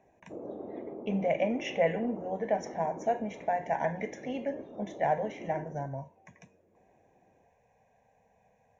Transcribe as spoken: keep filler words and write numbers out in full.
In der Endstellung würde das Fahrzeug nicht weiter angetrieben und dadurch langsamer.